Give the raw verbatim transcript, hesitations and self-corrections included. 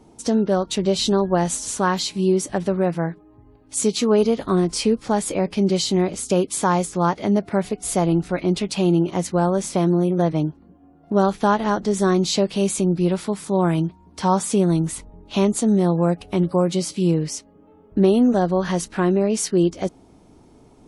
Custom-built traditional west-slash views of the river. Situated on a two plus air conditioner estate-sized lot and the perfect setting for entertaining as well as family living. Well thought out design showcasing beautiful flooring, tall ceilings, handsome millwork and gorgeous views. Main level has primary suite as